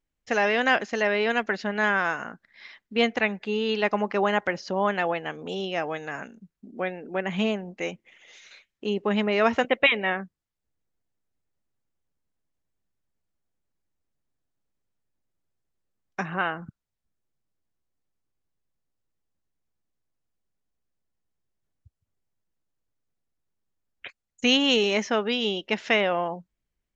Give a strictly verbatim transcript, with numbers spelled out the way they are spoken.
Se la ve una, se la veía una persona bien tranquila, como que buena persona, buena amiga, buena, buen, buena gente. Y pues y me dio bastante pena. Ajá. Sí, eso vi, qué feo.